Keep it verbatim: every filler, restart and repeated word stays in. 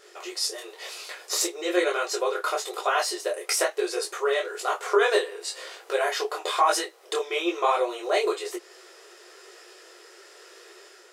objects and significant amounts of other custom classes that accept those as parameters, not primitives, but actual composite domain modeling languages.